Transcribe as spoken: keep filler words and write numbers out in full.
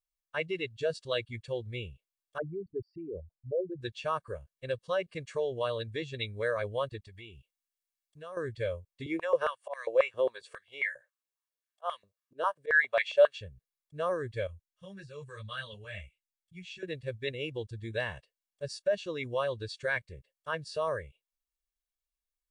I did it just like you told me. I used the seal, molded the chakra, and applied control while envisioning where I wanted to be. Naruto, do you know how far away home is from here? Um, not very by Shunshin. Naruto, home is over a mile away. You shouldn't have been able to do that. Especially while distracted. I'm sorry.